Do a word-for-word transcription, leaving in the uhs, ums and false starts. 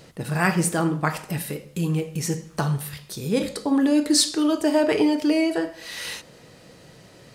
De vraag is dan, wacht even Inge, is het dan verkeerd om leuke spullen te hebben in het leven?